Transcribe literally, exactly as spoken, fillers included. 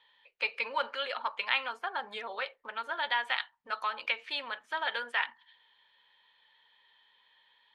cái cái nguồn tư liệu học tiếng Anh nó rất là nhiều ấy, và nó rất là đa dạng. Nó có những cái phim mà rất là đơn giản.